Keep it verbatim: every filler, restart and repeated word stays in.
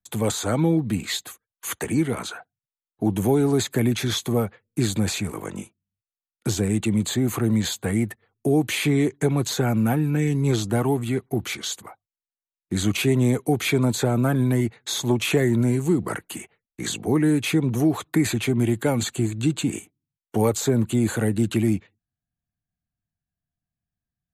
самоубийств в три раза. Удвоилось количество изнасилований. За этими цифрами стоит общее эмоциональное нездоровье общества. Изучение общенациональной случайной выборки из более чем двух тысяч американских детей, по оценке их родителей,